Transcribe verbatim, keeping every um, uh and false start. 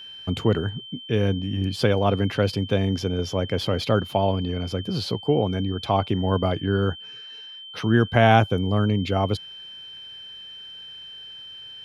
on Twitter, and you say a lot of interesting things. And it's like, so I started following you and I was like, this is so cool. And then you were talking more about your career path and learning Java.